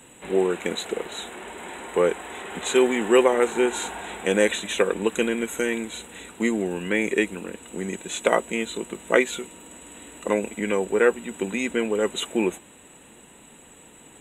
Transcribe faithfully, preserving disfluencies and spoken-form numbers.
war against us. But until we realize this and actually start looking into things, we will remain ignorant. We need to stop being so divisive. I don't, you know, whatever you believe in, whatever school of